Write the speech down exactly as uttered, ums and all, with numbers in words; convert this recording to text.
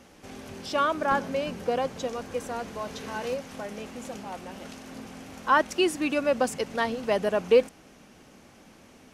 शाम रात में गरज चमक के साथ बौछारें पड़ने की संभावना है। आज की इस वीडियो में बस इतना ही। Weather update